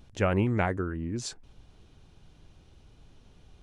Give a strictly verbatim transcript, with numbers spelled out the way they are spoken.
Johnny Magarese,